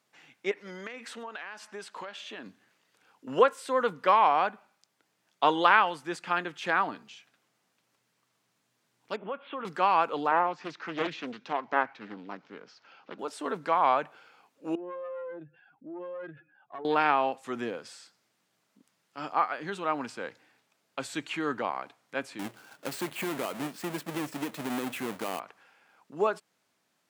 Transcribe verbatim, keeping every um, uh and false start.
it makes one ask this question. What sort of God allows this kind of challenge? Like, what sort of God allows his creation to talk back to him like this? Like, what sort of God would, would allow for this? Uh, I, here's what I want to say. A secure God. That's who. A secure God. See, this begins to get to the nature of God. What